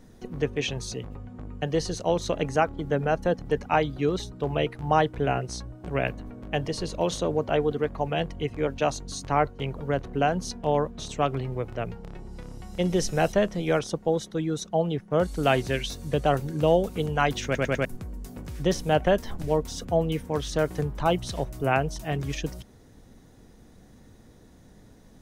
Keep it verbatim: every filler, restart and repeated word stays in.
deficiency. And this is also exactly the method that I use to make my plants red. And this is also what I would recommend if you're just starting red plants or struggling with them. In this method, you are supposed to use only fertilizers that are low in nitrate. This method works only for certain types of plants, and you should